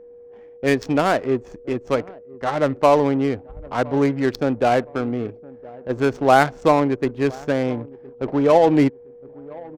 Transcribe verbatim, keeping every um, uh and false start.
And it's not. It's it's like, God, I'm following you. I believe your son died for me. As this last song that they just sang, like we all need